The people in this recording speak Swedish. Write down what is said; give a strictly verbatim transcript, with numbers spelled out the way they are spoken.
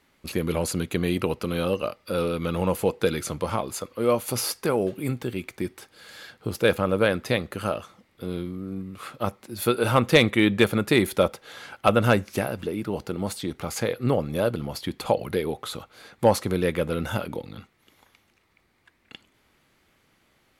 egentligen vill ha så mycket med idrotten att göra. Men hon har fått det liksom på halsen. Och jag förstår inte riktigt hur Stefan Löfven tänker här. Att, för han tänker ju definitivt att, att den här jävla idrotten måste ju placera, någon jävel måste ju ta det också. Var ska vi lägga det den här gången?